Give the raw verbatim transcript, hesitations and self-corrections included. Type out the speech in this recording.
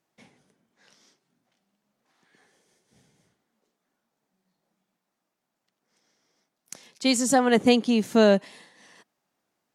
Jesus, I want to thank you for